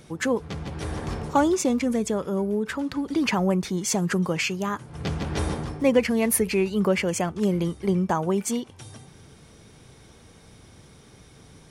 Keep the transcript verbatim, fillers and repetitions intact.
无助。黄英贤正在就俄乌冲突立场问题向中国施压。内阁成员辞职，英国首相面临领导危机。